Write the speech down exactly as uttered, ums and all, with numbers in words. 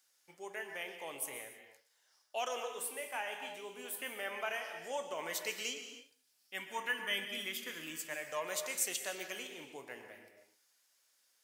Important bank कौन से हैं, और उसने कहा है कि जो भी उसके मेंबर है वो डोमेस्टिकली इंपॉर्टेंट बैंक की लिस्ट रिलीज करें, डोमेस्टिक सिस्टमिकली इंपॉर्टेंट बैंक।